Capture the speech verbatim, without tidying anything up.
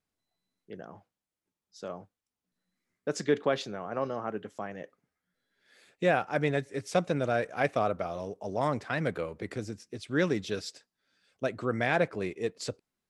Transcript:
you know, so that's a good question though. I don't know how to define it. Yeah. I mean, it's, it's something that I, I thought about a, a long time ago, because it's, it's really just like grammatically, it's